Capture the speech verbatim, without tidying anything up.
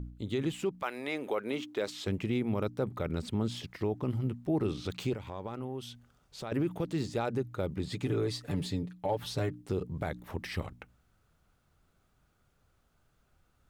ییٚلہِ سُہ پننہِ گۄڈٕنِچ ٹیسٹ سنچری مرتب کرنس منٛز سٹروکن ہُنٛد پوٗرٕ ذخیرٕ ہاوان اوس، ساروٕے کھۄتہٕ زیادٕ قٲبلِ ذِکر ٲسۍ أمۍ سٕنٛدۍ آف سایڈ تہٕ بیک فُٹ شاٹ۔